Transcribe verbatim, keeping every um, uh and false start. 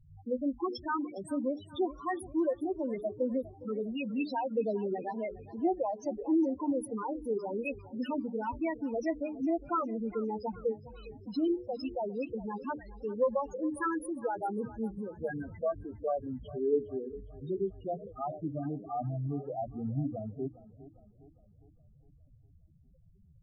लेकिन कुछ काम ऐसे हैं जो हर सूरत में करने पड़ते हैं, मगर ये भी शायद बदलने लगा है। वो पॉइंट सब उन मुल्कों में इस्तेमाल किए जाएंगे जहाँ जियोग्राफिया की वजह से लोग काम नहीं करना चाहते। जिन सभी का ये कहना था कि वो बस इंसान से ज्यादा मजबूत है। आपकी जानिब आप नहीं जानते